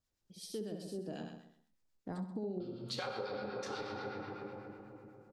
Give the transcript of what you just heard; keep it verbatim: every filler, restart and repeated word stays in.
是的，是的。然后，嗯，价格还蛮特别的。